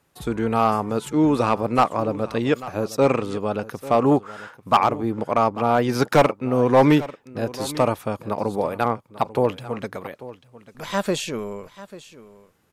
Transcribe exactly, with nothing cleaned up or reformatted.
استوديونا مسؤول ذهبنا على مطيق حصر زبالة كفالو بعربي مقرابنا يذكر نولومي نتسترفق نقربوينا نقطول جهول دقبرين بحافشو